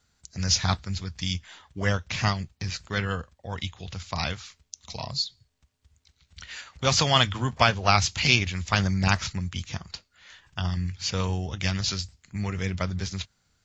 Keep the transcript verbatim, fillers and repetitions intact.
And this happens with the where count is greater or equal to five clause. We also want to group by the last page and find the maximum B count. Um, so again, this is motivated by the business